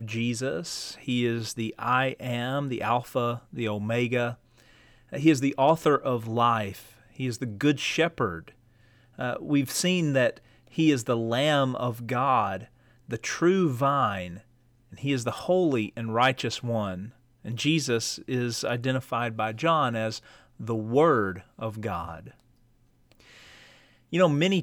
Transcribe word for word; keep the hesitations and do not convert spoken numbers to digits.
Jesus. He is the I Am, the Alpha, the Omega. He is the author of life. He is the Good Shepherd. Uh, we've seen that He is the Lamb of God, the true vine, and He is the Holy and Righteous One. And Jesus is identified by John as the Word of God. You know, many